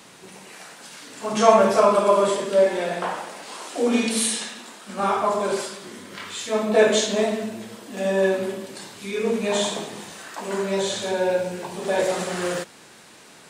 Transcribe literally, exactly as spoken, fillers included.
Włączone całodobowe oświetlenie ulic na okres świąteczny i również, również tutaj są